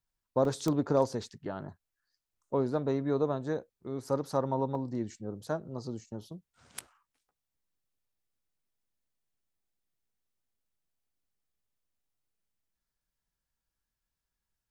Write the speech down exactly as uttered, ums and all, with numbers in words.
Barışçıl bir kral seçtik yani. O yüzden Baby Yoda bence e, sarıp sarmalamalı diye düşünüyorum. Sen nasıl düşünüyorsun?